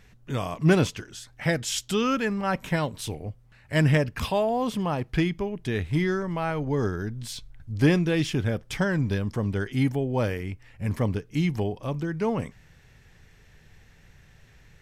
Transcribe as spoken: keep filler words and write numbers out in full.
uh, ministers had stood in my council and had caused my people to hear my words, then they should have turned them from their evil way and from the evil of their doing.